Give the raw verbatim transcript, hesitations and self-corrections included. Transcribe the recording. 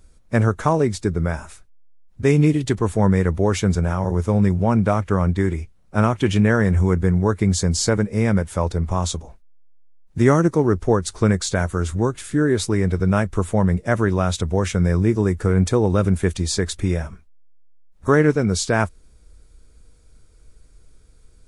And her colleagues did the math. They needed to perform eight abortions an hour with only one doctor on duty, an octogenarian who had been working since seven a m It felt impossible. The article reports clinic staffers worked furiously into the night performing every last abortion they legally could until eleven fifty-six p m Greater than the staff